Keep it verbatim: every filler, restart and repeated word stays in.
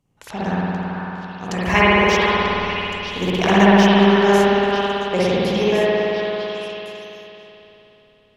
Verdammt, unter keinen Umständen will ich die anderen spüren lassen, welche Tiere